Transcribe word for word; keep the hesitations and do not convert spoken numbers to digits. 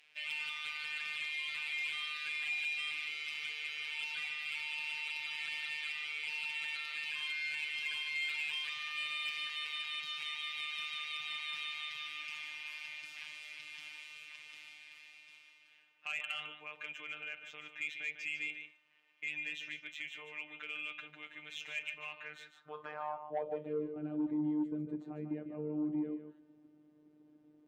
Hi and welcome to another episode of Peacemake T V. In this Reaper tutorial we're going to look at working with stretch markers, what they are, what they do, and how we can use them to tidy up our audio.